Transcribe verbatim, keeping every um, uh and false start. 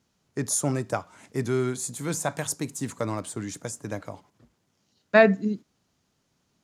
et de son état et de, si tu veux, sa perspective quoi, dans l'absolu. Je sais pas si tu es d'accord? Bah,